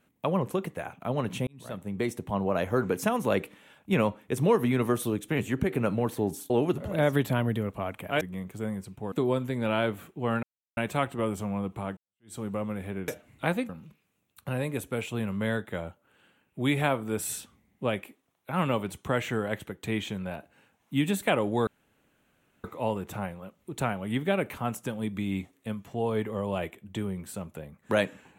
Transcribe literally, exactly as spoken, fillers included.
I want to look at that. I want to change right. something based upon what I heard. But it sounds like, you know, it's more of a universal experience. You're picking up morsels all over the place. Every time we do a podcast. Again, because I think it's important. The one thing that I've learned, and I talked about this on one of the podcasts recently, but I'm going to hit it. I think, and I think especially in America, we have this, like, I don't know if it's pressure or expectation that you just got to work all the time. Time. Like, you've got to constantly be employed or, like, doing something. Right.